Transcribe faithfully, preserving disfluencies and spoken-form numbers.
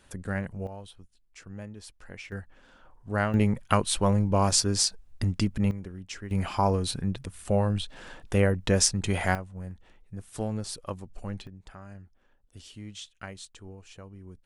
the granite walls with tremendous pressure, rounding out swelling bosses and deepening the retreating hollows into the forms they are destined to have when, in the fullness of appointed time, the huge ice tool shall be with